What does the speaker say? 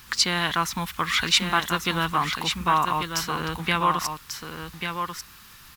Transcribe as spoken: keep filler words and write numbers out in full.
gdzie rozmów poruszaliśmy bardzo wiele wątków, bo od Białorusi